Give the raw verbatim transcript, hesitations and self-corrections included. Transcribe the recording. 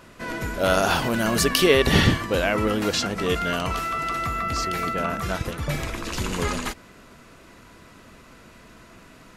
uh, when I was a kid, but I really wish I did now. See, we got nothing. Keep moving.